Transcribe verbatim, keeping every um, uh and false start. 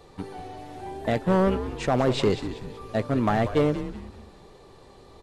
এখন সময় শেষ, এখন মায়াকে